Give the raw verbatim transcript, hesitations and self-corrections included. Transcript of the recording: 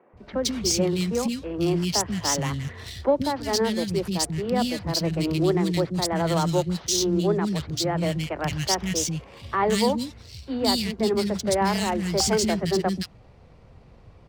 El silencio en esta sala. Pocas ganas de fiesta aquí, a pesar de que ninguna encuesta le ha dado a Vox ninguna posibilidad de que rascase algo. Y aquí tenemos que esperar al sesenta setenta por ciento.